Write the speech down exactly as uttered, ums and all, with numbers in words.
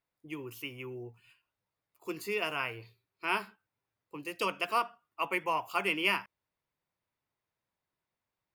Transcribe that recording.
อยู่ ซี ยู คุณชื่ออะไร ฮะ ผมจะจดแล้วก็เอาไปบอกเขาเดี๋ยวเนี้ย